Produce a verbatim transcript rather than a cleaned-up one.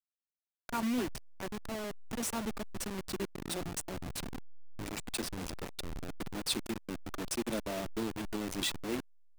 cam mult. Adică trebuie să aducă puțin mulțumit în zona asta emoțională. Nu știu ce să mă zic aici. Ați citit în Clățirea la doi virgulă douăzeci și doi,